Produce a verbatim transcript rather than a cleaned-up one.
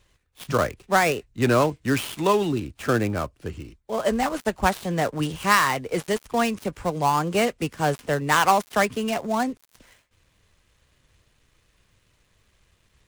strike. Right. You know, you're slowly turning up the heat. Well, and that was the question that we had. Is this going to prolong it because they're not all striking at once?